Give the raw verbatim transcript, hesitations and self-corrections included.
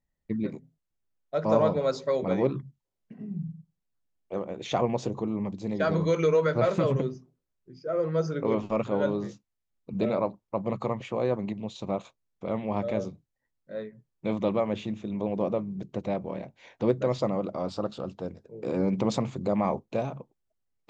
جيب لي. اكتر وجبه اه، ما مسحوبه انا دي. بقول الشعب المصري كله لما بيتزنق الشعب بيجيبها. كله ربع فرخه ورز. الشعب المصري ربع كله فرخه شغال فيه. ورز. الدنيا اه. رب... ربنا كرم شويه بنجيب نص فرخه، فاهم؟ اه. وهكذا. ايوه. نفضل بقى ماشيين في الموضوع ده بالتتابع يعني. طب انت بس. مثلا اقول اسالك سؤال تاني، اه، انت مثلا في الجامعه وبتاع